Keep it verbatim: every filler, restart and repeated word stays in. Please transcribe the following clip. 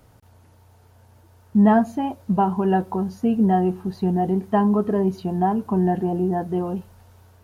Nace bajo la consigna de fusionar el tango tradicional con la realidad de hoy.